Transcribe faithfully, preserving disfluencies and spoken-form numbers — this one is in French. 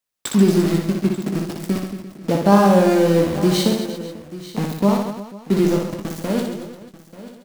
tous les objectifs que tu peux fixer. Il n'y a pas euh, d'échec en toi que des apprentissages.